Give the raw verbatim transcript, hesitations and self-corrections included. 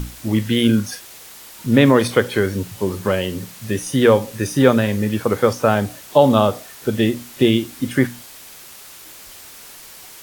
we build memory structures in people's brain. They see your, they see your name maybe for the first time or not, but they, they, it